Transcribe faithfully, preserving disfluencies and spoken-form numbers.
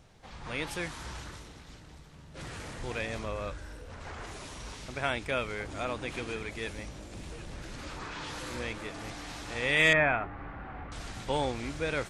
Lancer? Pull the ammo up. I'm behind cover. I don't think he'll be able to get me. You ain't get me. Yeah! Boom, you better